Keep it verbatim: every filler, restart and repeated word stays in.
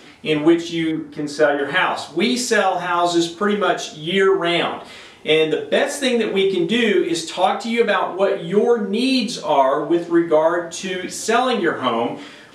in which you can sell your house. We sell houses pretty much year-round. And the best thing that we can do is talk to you about what your needs are with regard to selling your home.